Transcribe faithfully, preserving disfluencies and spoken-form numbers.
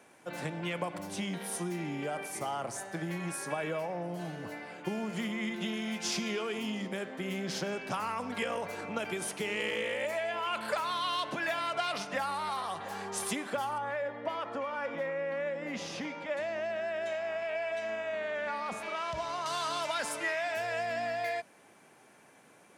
Небо птицы о царстве своем, увидеть, чье имя пишет ангел на песке, а капля дождя стихает по твоей щеке. Острова во сне.